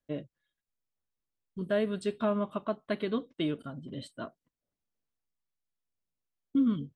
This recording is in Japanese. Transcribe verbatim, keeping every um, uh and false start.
で、もうだいぶ時間はかかったけどっていう感じでした。うん。